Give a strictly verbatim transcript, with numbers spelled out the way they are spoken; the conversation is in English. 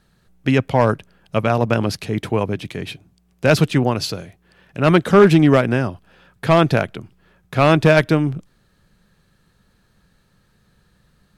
be a part of Alabama's K twelve education. That's what you want to say. And I'm encouraging you right now. Contact them. Contact them.